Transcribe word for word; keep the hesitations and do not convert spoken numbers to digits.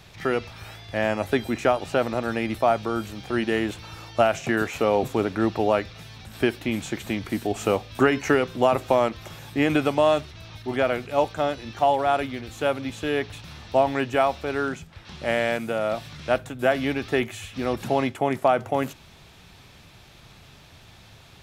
trip, and I think we shot seven hundred eighty-five birds in three days last year, so with a group of like fifteen, sixteen people. So great trip, a lot of fun. The end of the month, we got an elk hunt in Colorado, Unit seventy-six, Long Ridge Outfitters, and uh, that, that unit takes, you know, twenty, twenty-five points.